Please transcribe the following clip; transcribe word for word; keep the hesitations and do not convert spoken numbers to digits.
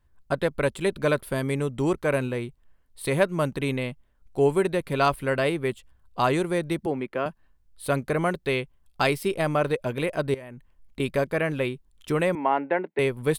ਅਤੇ ਪ੍ਰਚਲਿਤ ਗ਼ਲਤਫ਼ਹਿਮੀ ਨੂੰ ਦੂਰ ਕਰਨ ਲਈ ਸਿਹਤ ਮੰਤਰੀ ਨੇ ਕੋਵਿਡ ਦੇ ਖ਼ਿਲਾਫ਼ ਲੜਾਈ ਵਿੱਚ ਆਯੁਰਵੇਦ ਦੀ ਭੂਮਿਕਾ, ਸੰਕ੍ਰਮਣ ਤੇ ਆਈਸੀਐੱਮਆਰ ਦੇ ਅਗਲੇ ਅਧਿਐਨ, ਟੀਕਾਕਰਨ ਲਈ ਚੁਣੇ ਮਾਨਦੰਡ ਤੇ ਵਿਸਤ੍ਰੁਤ